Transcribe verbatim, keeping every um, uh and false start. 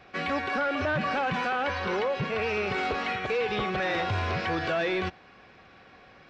दुखां दा खाता धोखे केड़ी मैं खुदाई